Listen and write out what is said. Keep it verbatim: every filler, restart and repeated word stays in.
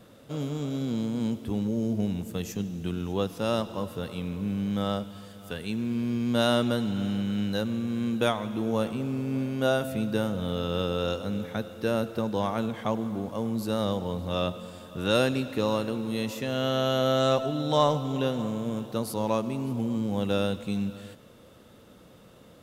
فأنتموهم فشدوا الوثاق فإما فإما منا بعد وإما فداء حتى تضع الحرب أوزارها ذلك ولو يشاء الله لانتصر منهم ولكن